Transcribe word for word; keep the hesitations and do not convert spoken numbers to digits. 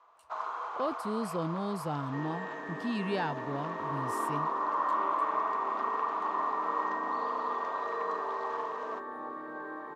Otu ụzọ n'ụzọ anọ nke iri abụọ bụ ise.